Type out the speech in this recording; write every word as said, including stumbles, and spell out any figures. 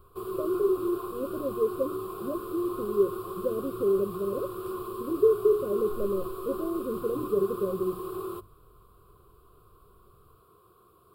Authorisation ఎస్ఈటీఏ జారీ చేయడం ద్వారా విదేశీ పైలట్లను ఉపయోగించడం జరుగుతోంది.